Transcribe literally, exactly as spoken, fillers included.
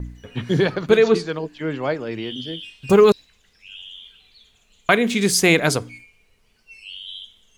Yeah, but, but it was she's an old Jewish white lady, isn't she? But it was. Why didn't you just say it as a